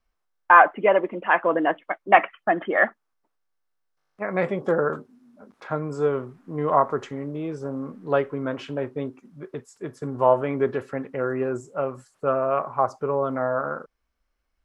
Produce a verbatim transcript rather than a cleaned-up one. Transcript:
uh, together we can tackle the next, next frontier. Yeah, and I think there are tons of new opportunities, and like we mentioned, I think it's it's involving the different areas of the hospital and our